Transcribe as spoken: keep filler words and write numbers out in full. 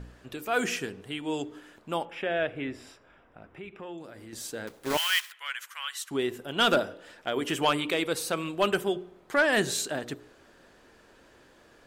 devotion. He will not share his uh, people, his uh, bride, the bride of Christ, with another, uh, which is why he gave us some wonderful prayers uh, to